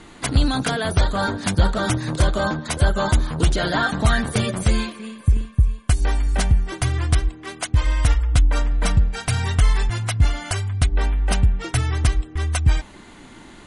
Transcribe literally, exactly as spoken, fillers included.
Ni mankala zoko, zoko, zoko, zoko, with your love quantity.